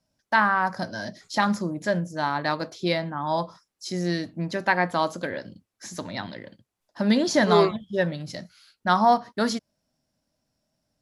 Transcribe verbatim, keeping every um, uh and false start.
大家可能相处一阵子啊，聊个天，然后其实你就大概知道这个人是怎么样的人，很明显哦，嗯、很明显。然后尤其